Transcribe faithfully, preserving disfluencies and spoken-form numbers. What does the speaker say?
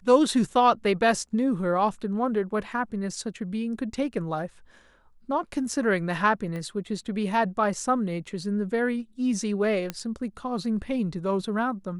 Those who thought they best knew her often wondered what happiness such a being could take in life, not considering the happiness which is to be had by some natures in the very easy way of simply causing pain to those around them.